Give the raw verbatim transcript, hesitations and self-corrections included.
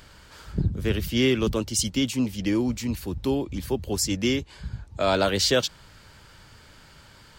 vérifier l'authenticité d'une vidéo ou d'une photo, il faut procéder à la recherche